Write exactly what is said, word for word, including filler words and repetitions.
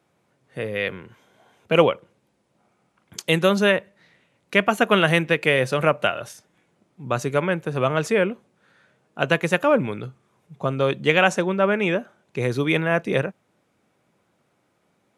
Eh, pero bueno. Entonces, ¿qué pasa con la gente que son raptadas? Básicamente se van al cielo hasta que se acaba el mundo. Cuando llega la segunda venida, que Jesús viene a la tierra,